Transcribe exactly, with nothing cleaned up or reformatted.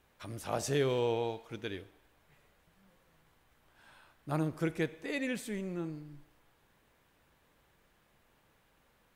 감사하세요 그러더래요. 나는 그렇게 때릴 수 있는